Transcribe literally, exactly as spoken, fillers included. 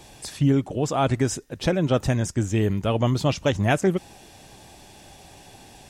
viel großartiges Challenger-Tennis gesehen. Darüber müssen wir sprechen. Herzlich willkommen.